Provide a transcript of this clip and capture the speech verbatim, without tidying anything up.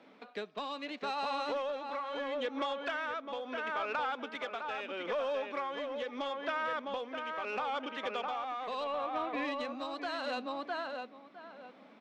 Que bon il fa. Au grand unier monta, bon il fa la boutique par terre. Au grand unier monta, bon il fa la boutique d'en bas. Au grand unier monta, monta, monta.